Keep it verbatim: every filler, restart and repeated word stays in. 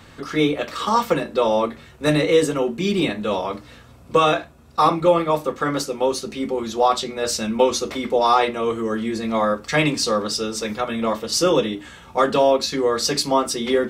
to create a confident dog than it is an obedient dog. But I'm going off the premise that most of the people who's watching this and most of the people I know who are using our training services and coming into our facility are dogs who are six months, a year,